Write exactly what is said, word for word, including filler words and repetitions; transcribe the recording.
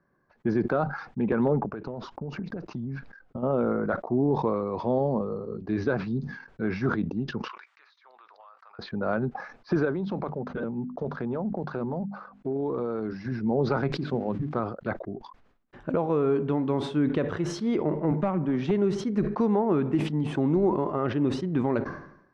des États, mais également une compétence consultative. Hein, euh, la Cour euh, rend euh, des avis euh, juridiques donc sur les questions de droit international. Ces avis ne sont pas contraignants, contrairement aux euh, jugements, aux arrêts qui sont rendus par la Cour. Alors, euh, dans, dans ce cas précis, on, on parle de génocide. Comment euh, définissons-nous un, un génocide devant la Cour ?